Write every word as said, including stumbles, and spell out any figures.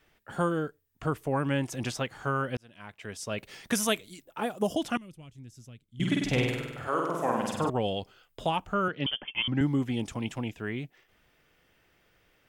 her performance and just like her as an actress, like, because it's like I the whole time I was watching this is like you could take her performance, her role, plop her in a new movie in twenty twenty-three,